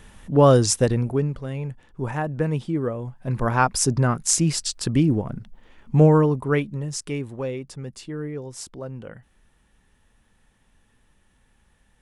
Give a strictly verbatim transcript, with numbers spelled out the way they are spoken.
was that in Gwynplaine, who had been a hero, and perhaps had not ceased to be one, moral greatness gave way to material splendor.